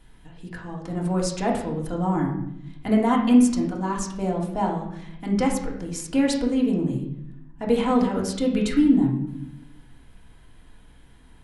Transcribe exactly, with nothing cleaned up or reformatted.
he called in a voice dreadful with alarm, and in that instant the last veil fell, and desperately, scarce believingly, I beheld how it stood between them.